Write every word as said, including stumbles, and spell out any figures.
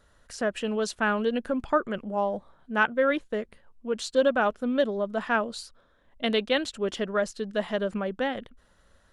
exception was found in a compartment wall, not very thick, which stood about the middle of the house, and against which had rested the head of my bed.